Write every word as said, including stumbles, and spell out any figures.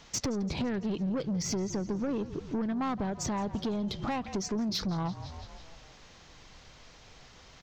still interrogating witnesses of the rape when a mob outside began to practice lynch law.